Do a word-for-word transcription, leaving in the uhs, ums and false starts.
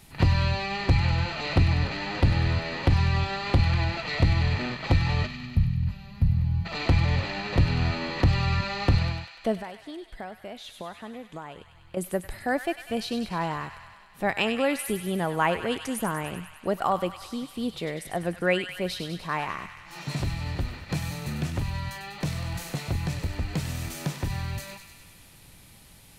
The Viking ProFish four hundred Lite is the perfect fishing kayak for anglers seeking a lightweight design with all the key features of a great fishing kayak.